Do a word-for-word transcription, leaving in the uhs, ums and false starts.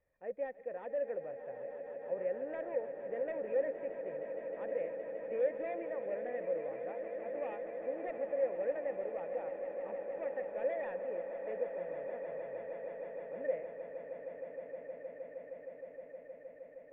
ಐತಿಹಾಸಿಕ ರಾಜರುಗಳು ಬರ್ತಾರೆ, ಅವರೆಲ್ಲರೂ ಇದೆಲ್ಲವೂ ರಿಯಲಿಸ್ಟಿಕ್ ಥಿಂಗ್. ಆದರೆ ತೇಜೋವಿನ ವರ್ಣನೆ ಬರುವಾಗ ಅಥವಾ ತುಂಗಭದ್ರೆಯ ವರ್ಣನೆ ಬರುವಾಗ ಅಪ್ಪಟ ಕಲೆಯಾಗಿ ತೆಗೆದುಕೊಂಡು ಅಂದ್ರೆ